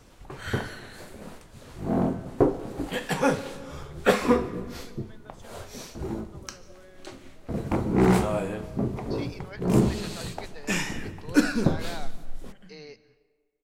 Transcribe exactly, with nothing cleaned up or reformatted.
Sí, y no es necesario que te den que toda la saga